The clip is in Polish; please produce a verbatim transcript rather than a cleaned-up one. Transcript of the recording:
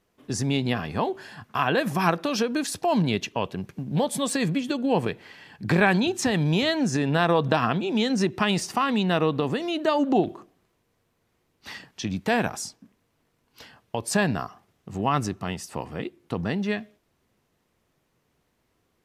zmieniają, ale warto, żeby wspomnieć o tym, mocno sobie wbić do głowy. Granice między narodami, między państwami narodowymi dał Bóg. Czyli teraz ocena władzy państwowej to będzie